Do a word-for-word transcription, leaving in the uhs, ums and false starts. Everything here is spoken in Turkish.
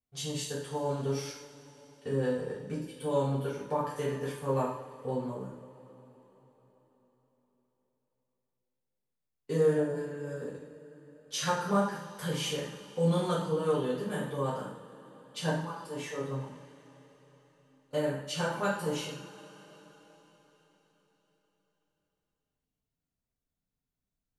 için işte tohumdur, e, bitki tohumudur, bakteridir falan olmalı. E, çakmak taşı, onunla kolay oluyor değil mi doğada? Çakmak taşı o zaman. Evet, çakmak taşı.